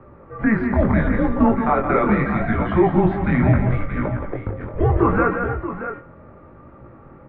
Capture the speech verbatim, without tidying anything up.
Descubre el mundo a través de los ojos de un niño. Punto